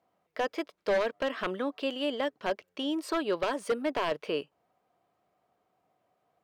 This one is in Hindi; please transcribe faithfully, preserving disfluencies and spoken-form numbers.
कथित तौर पर हमलों के लिए लगभग तीन सौ युवा जिम्मेदार थे।